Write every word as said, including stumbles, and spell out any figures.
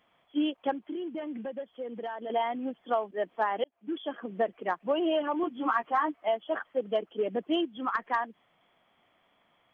کی کەمترین دەنگ بەدەستێنرا لەلایەن یوسرا و فارس دوو شەخص دەرکرا بۆی هەیە هەموو جومعەکان شەخصێک دەرکرێ بە پێی جومعەکان